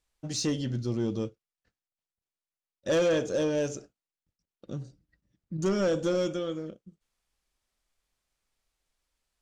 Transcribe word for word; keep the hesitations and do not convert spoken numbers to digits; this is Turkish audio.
bir şey gibi duruyordu. Evet, evet. Değil mi? Değil mi? Değil mi? Değil mi?